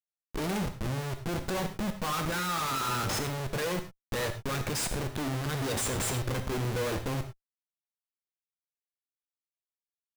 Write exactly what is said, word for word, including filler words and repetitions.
e purtroppo paga sempre eh, qualche sfortuna di essere sempre coinvolto